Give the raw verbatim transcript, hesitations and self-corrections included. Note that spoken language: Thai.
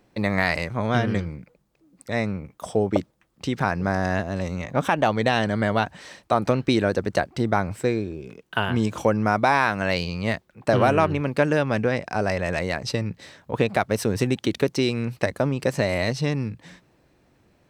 เป็นยังไงเพราะว่าหนึ่งแม่งโควิดที่ผ่านมาอะไรเงี้ยก็คาดเดาไม่ได้นะแม้ว่าตอนต้นปีเราจะไปจัดที่บางซื่อมีคนมาบ้างอะไรอย่างเงี้ยแต่ว่ารอบนี้มันก็เริ่มมาด้วยอะไรหลายๆอย่างเช่นโอเคกลับไปศูนย์เศรษฐกิจก็จริงแต่ก็มีกระแสเช่น